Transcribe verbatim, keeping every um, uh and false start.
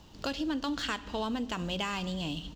ก็ที่มันต้องคัดเพราะว่ามันจำไม่ได้นี่ไง